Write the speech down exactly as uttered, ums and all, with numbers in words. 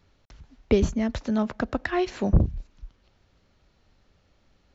песня обстановка по кайфу